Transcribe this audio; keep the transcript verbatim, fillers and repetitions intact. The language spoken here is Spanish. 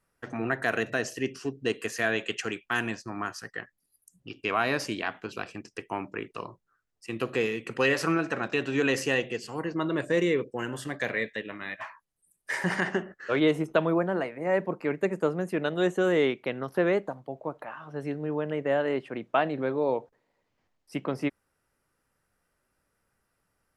como una carreta de street food de que sea de que choripanes nomás acá. Y te vayas y ya pues la gente te compre y todo. Siento que, que podría ser una alternativa. Entonces yo le decía de que sobres, mándame feria y ponemos una carreta y la madera. Oye, sí está muy buena la idea, ¿eh? Porque ahorita que estás mencionando eso de que no se ve tampoco acá. O sea, sí es muy buena idea de choripán y luego si consigues